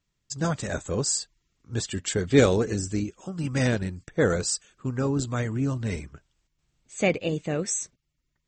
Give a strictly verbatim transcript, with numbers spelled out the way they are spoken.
It's not Athos. Mister Tréville is the only man in Paris who knows my real name, said Athos.